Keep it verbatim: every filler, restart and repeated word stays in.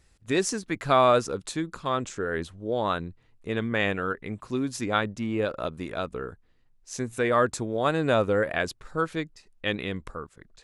This is because of two contraries. One, in a manner, includes the idea of the other, since they are to one another as perfect and imperfect.